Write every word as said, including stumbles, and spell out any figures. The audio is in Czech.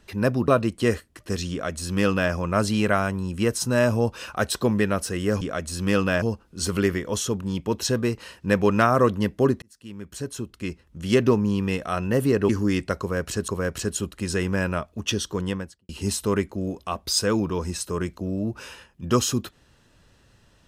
k nebu klady těch, kteří ať z mylného nazírání věcného, ať z kombinace jeho, ať z mylného z vlivy osobní potřeby nebo národně politickými předsudky, vědomými a nevědomými, takové předkové předsudky zejména u česko-německých historiků a pseudohistoriků, dosud